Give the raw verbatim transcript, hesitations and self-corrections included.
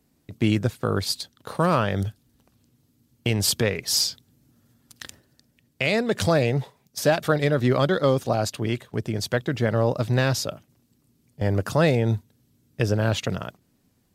be the first crime in space. Anne McClain sat for an interview under oath last week with the Inspector General of NASA. Anne McClain is an astronaut.